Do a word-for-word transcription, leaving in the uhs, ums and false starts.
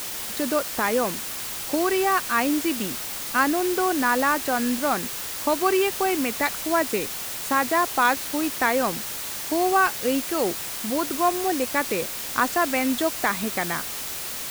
ᱢᱩᱪᱟᱹᱫᱚᱜ ᱛᱟᱭᱚᱢ, ᱦᱳ ᱨᱮᱭᱟᱜ ᱟᱹᱭᱤᱱᱡᱤᱵᱤ ᱟᱱᱚᱱᱫᱚ ᱱᱟᱞᱟ ᱪᱚᱱᱫᱨᱚᱱ ᱠᱷᱚᱵᱚᱨᱤᱭᱟᱹ ᱠᱚᱭ ᱢᱮᱛᱟᱫ ᱠᱚᱣᱟ ᱡᱮ ᱥᱟᱡᱟ ᱯᱟᱥ ᱦᱩᱭ ᱛᱟᱭᱚᱢ ᱦᱳ ᱟᱜ ᱟᱹᱭᱠᱟᱹᱣ ᱵᱳধᱜᱚম্য ᱞᱮᱠᱟᱛᱮ ᱟᱥᱟᱵᱮᱧᱡᱚᱠ ᱛᱟᱦᱮᱸ ᱠᱟᱱᱟ ᱾